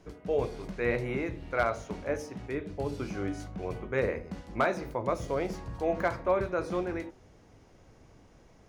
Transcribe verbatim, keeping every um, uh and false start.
ponto t r e traço s p ponto juiz ponto b r. Mais informações com o cartório da Zona Eleitoral.